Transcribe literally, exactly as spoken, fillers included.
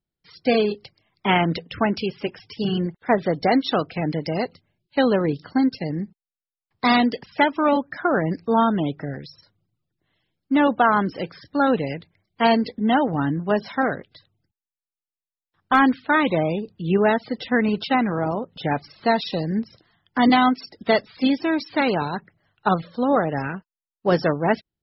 State and twenty sixteen presidential candidate Hillary Clinton, and several current lawmakers. No bombs exploded and no one was hurt. On Friday, U S Attorney General Jeff Sessions announced that Cesar Sayoc of Florida was arrested